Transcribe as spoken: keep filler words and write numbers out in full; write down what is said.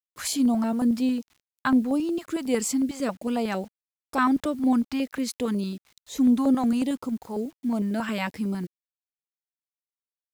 खुसि नङामोन दि आं बयनिख्रुइ देरसिन बिजाब गलायाव काउन्ट अफ मन्टे क्रिस्ट'नि सुंद' नङि रोखोमखौ मोननो हायाखैमोन।